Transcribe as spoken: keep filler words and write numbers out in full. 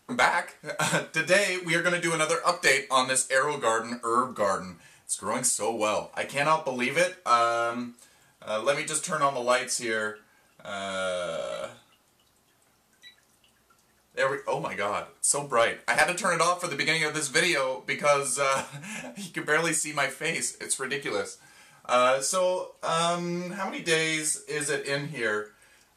I'm back. Uh, today we are going to do another update on this AeroGarden herb garden. It's growing so well. I cannot believe it. Um, uh, let me just turn on the lights here. Uh, there we. Oh my God, it's so bright. I had to turn it off for the beginning of this video because uh, you can barely see my face. It's ridiculous. Uh, so, um, how many days is it in here?